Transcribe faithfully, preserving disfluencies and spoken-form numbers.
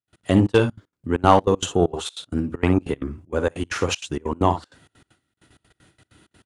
Enter Rinaldo's horse and bring him, whether he trust thee or not.